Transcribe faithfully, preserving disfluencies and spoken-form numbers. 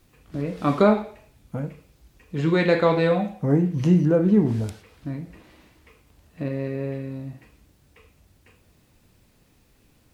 Oui. Encore? Oui. Jouer de l'accordéon? Oui, di de la viola. Oui. Euh...